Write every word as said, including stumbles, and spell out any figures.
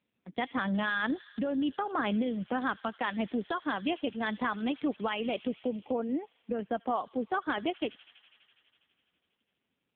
จัดหางานโดยมีเป้าหมายหนึ่งเพื่อหาประกันให้ผู้เสาะหาเวียกเหตุงานทำในทุกวัยและทุกกลุ่มคนโดยเฉพาะผู้เสาะหาเวียกเหตุ